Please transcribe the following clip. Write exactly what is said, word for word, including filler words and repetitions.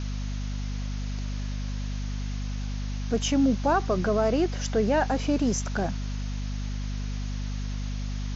Почему папа говорит, что я аферистка?